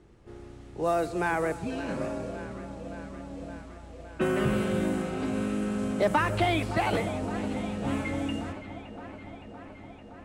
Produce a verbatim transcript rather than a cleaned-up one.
was my repeat. If I can't sell it,